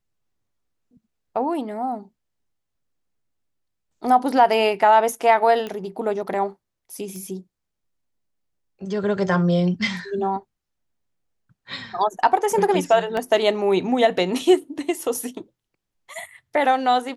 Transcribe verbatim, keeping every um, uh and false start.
Uy, no. No, pues la de cada vez que hago el ridículo, yo creo. Sí, sí, sí. Yo creo que también, Y no. No, aparte siento que porque mis padres sí. no estarían muy, muy al pendiente, eso sí. Pero no, sí